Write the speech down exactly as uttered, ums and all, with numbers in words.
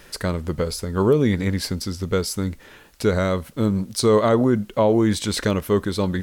It's kind of the best thing, or really in any sense is the best thing to have. And so I would always just kind of focus on be,